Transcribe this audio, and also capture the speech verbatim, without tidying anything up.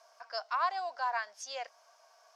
Dacă are o garanție